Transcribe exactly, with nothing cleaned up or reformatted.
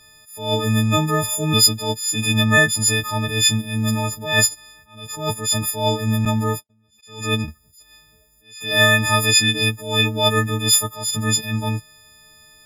Following the number of homeless adults seeking emergency accommodation in the Northwest, and a twelve percent fall in the number of children. If you are in Havasi, boiled water delicious for customers in one.